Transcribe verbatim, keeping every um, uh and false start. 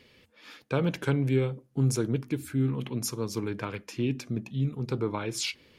Damit können wir unser Mitgefühl und unsere Solidarität mit ihnen unter Beweis stellen.